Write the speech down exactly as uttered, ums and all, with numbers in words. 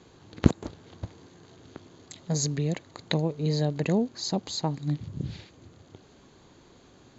сбер кто изобрел сапсаны